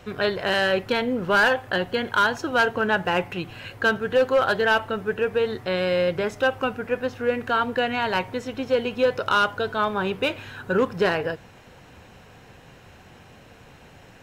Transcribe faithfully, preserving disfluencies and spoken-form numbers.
Uh, can work uh, can also work on a battery. Computer को अगर आप computer पे डेस्कटॉप कंप्यूटर पे स्टूडेंट काम कर रहे हैं, इलेक्ट्रिसिटी चली गई तो आपका काम वहीं पे रुक जाएगा.